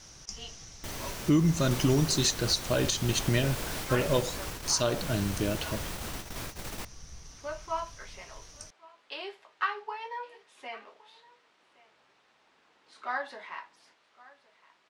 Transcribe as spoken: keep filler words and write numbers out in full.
Irgendwann lohnt sich das Feilschen nicht mehr, weil auch Zeit einen Wert hat. Flip-flops or sandals? If I wear them, sandals. Scarves or hats?